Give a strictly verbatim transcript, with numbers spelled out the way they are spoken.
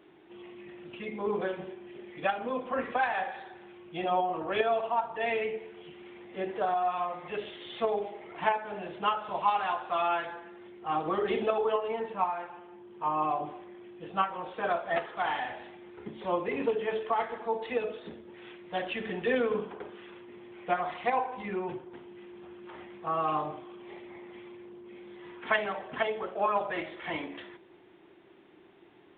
Keep moving. You got to move pretty fast. You know, on a real hot day, it uh, just so happens it's not so hot outside. Uh, we're, even though we're on the inside, um, it's not going to set up as fast. So these are just practical tips that you can do that will help you um, paint, paint with oil-based paint.